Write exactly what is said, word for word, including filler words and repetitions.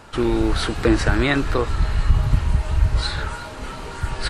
su, su pensamiento,